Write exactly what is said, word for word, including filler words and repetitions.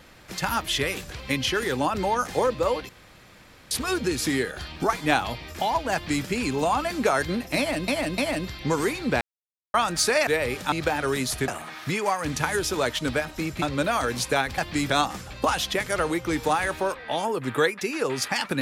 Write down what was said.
top shape. Ensure your lawnmower or boat smooth this year. Right now, all F V P lawn and garden and and and marine batteries are on sale today. Batteries to view our entire selection of F V P on Menards dot com. Plus, check out our weekly flyer for all of the great deals happening.